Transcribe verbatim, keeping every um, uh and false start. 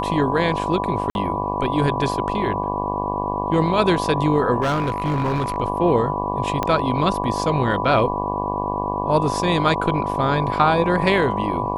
to your ranch looking for you, but you had disappeared. Your mother said you were around a few moments before, and she thought you must be somewhere about. All the same, I couldn't find hide or hair of you,